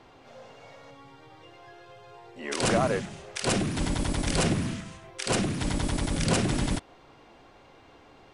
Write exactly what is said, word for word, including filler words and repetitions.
You got it.